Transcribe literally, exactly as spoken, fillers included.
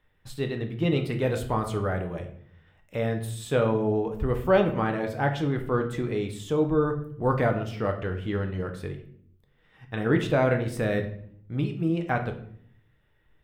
in the beginning to get a sponsor right away. And so through a friend of mine, I was actually referred to a sober workout instructor here in New York City. And I reached out and he said, meet me at the